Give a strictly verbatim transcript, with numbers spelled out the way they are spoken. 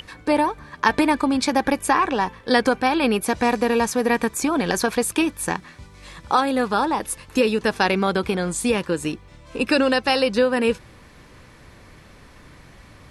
Però, appena cominci ad apprezzarla, la tua pelle inizia a perdere la sua idratazione, la sua freschezza. Oil of Olaz ti aiuta a fare in modo che non sia così. E con una pelle giovane e